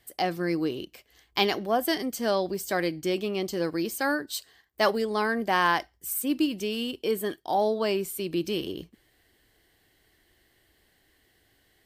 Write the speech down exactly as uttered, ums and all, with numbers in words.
every week. And it wasn't until we started digging into the research that we learned that C B D isn't always C B D.